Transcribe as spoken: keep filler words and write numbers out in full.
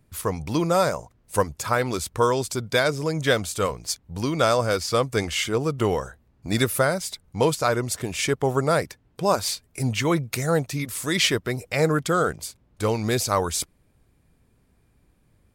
From Blue Nile. From timeless pearls to dazzling gemstones, Blue Nile has something she'll adore. Need it fast? Most items can ship overnight. Plus, enjoy guaranteed free shipping and returns. Don't miss our